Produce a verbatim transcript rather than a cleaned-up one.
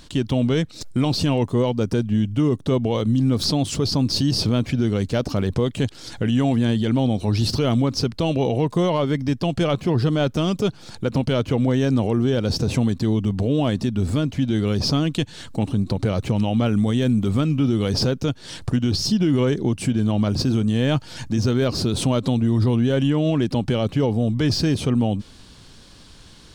qui est tombé. L'ancien record datait du deux octobre mille neuf cent soixante-six, vingt-huit degrés quatre à l'époque. Lyon vient également d'enregistrer un mois de septembre record avec des températures jamais atteintes. La température moyenne relevée à la station météo de Bron a été de vingt-huit degrés cinq contre une température normale moyenne de vingt-deux degrés sept, plus de six degrés au-dessus des normales saisonnières. Des averses sont attendues aujourd'hui à Lyon. Les températures vont baisser seulement